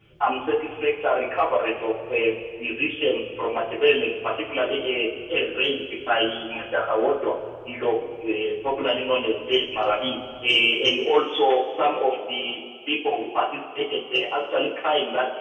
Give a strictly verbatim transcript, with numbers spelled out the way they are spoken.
I'm satisfactory coverage of uh, musicians from Machiavelli, particularly uh, arranged by Madahawoto, you know, uh, popularly known as Dave Marabi, uh, and also some of the people who participated there actually crying that